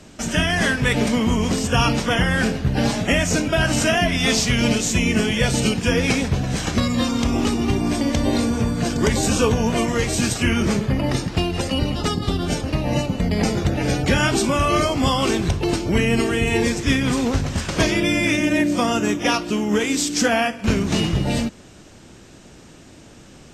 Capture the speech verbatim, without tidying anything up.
Stern, make a move, stop burn. And somebody say you should have seen her yesterday. Ooh, race is over, race is through. Come tomorrow morning when rain is due. Baby, it ain't funny, got the racetrack blues.